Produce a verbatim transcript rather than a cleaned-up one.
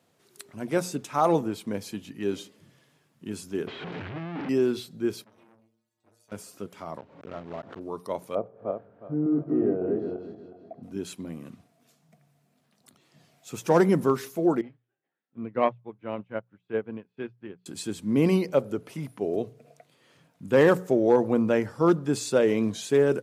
And I guess the title of this message is, is this. Is this, that's the title that I'd like to work off of. Who is this man? So starting in verse forty, in the Gospel of John chapter seven, it says this. It says, many of the people, therefore, when they heard this saying, said